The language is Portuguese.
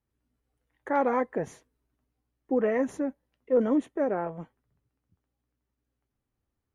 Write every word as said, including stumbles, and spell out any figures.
Caracas, por essa eu não esperava.